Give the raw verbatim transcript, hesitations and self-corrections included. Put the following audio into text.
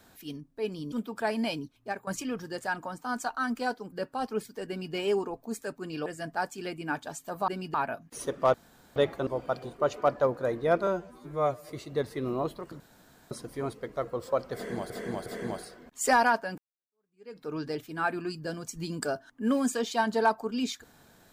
Fin Penini sunt ucraineni, iar Consiliul Județean Constanța a încheiat un de patru sute de mii de euro cu stăpânilor prezentațiile din această vară. Se pare că va participa și partea ucraineană, va fi și delfinul nostru, să fie un spectacol foarte frumos, frumos, frumos. Se arată în directorul delfinariului Dănuț Dincă, nu însă și Angela Curlișcă,